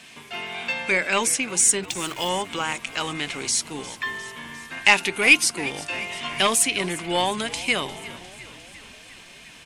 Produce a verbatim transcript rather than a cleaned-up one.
where Elsie was sent to an all-black elementary school. After grade school, Elsie entered Walnut Hill,